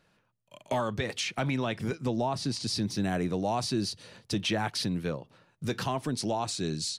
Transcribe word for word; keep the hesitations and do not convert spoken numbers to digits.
are a bitch. I mean, like the, the losses to Cincinnati, the losses to Jacksonville, the conference losses